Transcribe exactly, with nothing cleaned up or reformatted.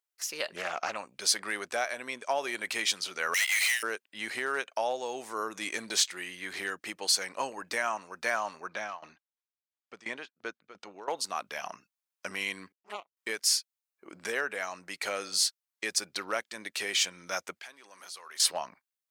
see it. Yeah, I don't disagree with that. And I mean, all the indications are there. Right? You hear it, you hear it all over the industry. You hear people saying, "Oh, we're down, we're down, we're down," but the but but the world's not down. I mean, it's they're down because it's a direct indication that the pendulum has already swung.